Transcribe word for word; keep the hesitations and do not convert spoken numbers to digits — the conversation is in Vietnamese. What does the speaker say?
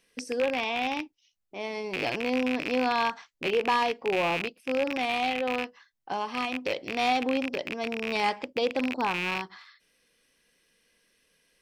xưa nè, giống như như mấy cái bài của Bích Phương nè, rồi uh, Hai Anh Tuấn nè, Bùi Anh Tuấn và nhà cách đây tầm khoảng